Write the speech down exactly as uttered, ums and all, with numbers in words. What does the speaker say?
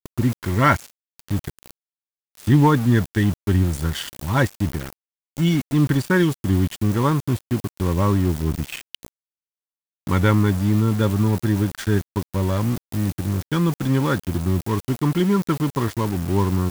прекраснее. Сегодня ты превзошла себя. И импресарио с привычной галантностью поцеловал ее в обе щеки. Мадам Надина, давно привыкшая к похвалам, непринужденно приняла очередную порцию комплиментов и прошла в уборную,